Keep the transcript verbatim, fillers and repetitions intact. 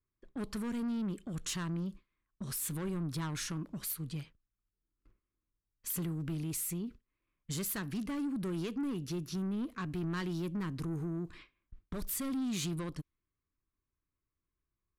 otvorenými očami o svojom ďalšom osude. Sľúbili si, že sa vydajú do jednej dediny, aby mali jedna druhú po celý život.